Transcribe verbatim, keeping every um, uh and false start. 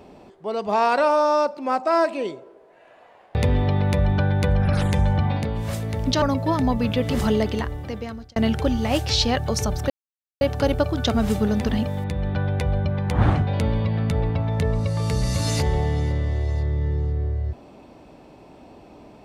बोलो भारत माता की। जन को आम वीडियो भल लगा तेब आम चैनल को लाइक शेयर और सब्सक्राइब करने को जमा भी भूलु नहीं।